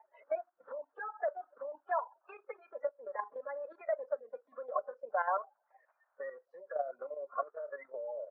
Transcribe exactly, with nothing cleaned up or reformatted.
네, 본격적인 본격 일 등이 되셨습니다. 대만의 일 위가 되셨는데 기분이 어떠신가요? 네, 진짜 너무 감사드리고